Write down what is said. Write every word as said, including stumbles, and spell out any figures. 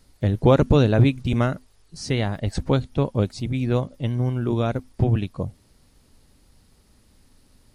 el cuerpo de la víctima sea expuesto o exhibido en un lugar público.